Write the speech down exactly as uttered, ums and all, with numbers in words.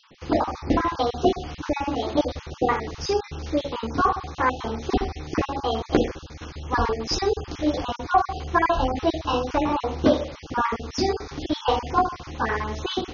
một five and six, nine and eight, one, two, three and four, five and six, nine and eight, one, two, three and four, five and six and seven and eight, one, two, three and four, five, six,